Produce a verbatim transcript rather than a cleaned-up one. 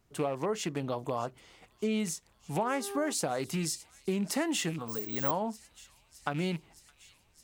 to our worshiping of God is vice versa. It is intentionally, you know. I mean,